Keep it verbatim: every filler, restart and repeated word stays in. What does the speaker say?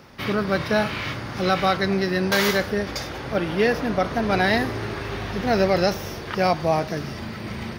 खूबसूरत बच्चा, अल्लाह पाक इनकी ज़िंदगी रखे। और ये इसने बर्तन बनाए हैं, इतना ज़बरदस्त, क्या बात है जी।